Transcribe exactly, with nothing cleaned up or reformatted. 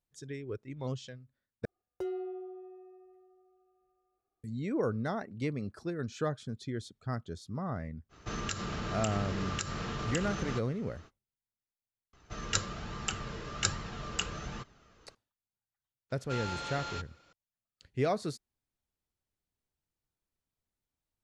with emotion. You are not giving clear instructions to your subconscious mind. Um, you're not going to go anywhere. That's why he has this chapter here. He also